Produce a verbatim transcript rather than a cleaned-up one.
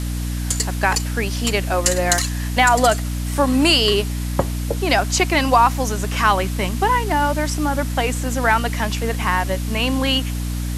I've got preheated over there. Now look, for me, you know, chicken and waffles is a Cali thing, but I know there's some other places around the country that have it, namely